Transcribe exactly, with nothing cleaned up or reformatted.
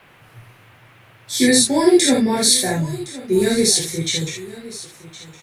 He was born into a modest family, the youngest of three children.